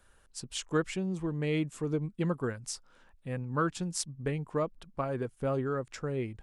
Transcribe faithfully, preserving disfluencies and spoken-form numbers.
Subscriptions were made for the immigrants, and merchants bankrupt by the failure of trade.